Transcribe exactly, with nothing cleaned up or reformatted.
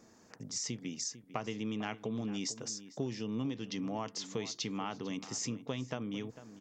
de civis para eliminar comunistas, cujo número de mortes foi estimado entre cinquenta mil